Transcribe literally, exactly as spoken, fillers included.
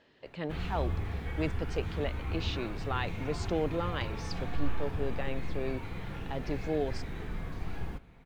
It can help with particular issues like restored lives for people who are going through a divorce.